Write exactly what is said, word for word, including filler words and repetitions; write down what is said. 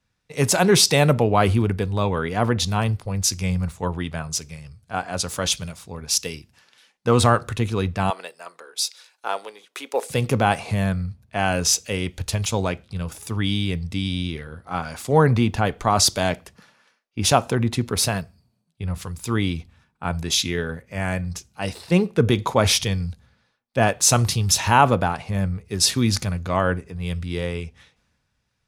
It's understandable why he would have been lower. He averaged nine points a game and four rebounds a game uh, as a freshman at Florida State. Those aren't particularly dominant numbers. Uh, when people think about him as a potential like, you know, three and D or uh, four and D type prospect, he shot thirty-two percent, you know, from three um, this year. And I think the big question that some teams have about him is who he's going to guard in the N B A.